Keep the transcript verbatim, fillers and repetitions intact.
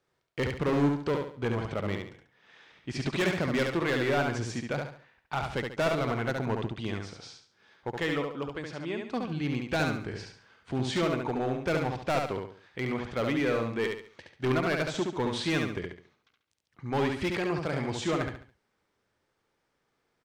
es producto de nuestra mente. Y si tú quieres cambiar tu realidad, necesitas afectar la manera como tú piensas. Ok, lo, los pensamientos limitantes funcionan como un termostato en nuestra vida donde de una manera subconsciente modifican nuestras emociones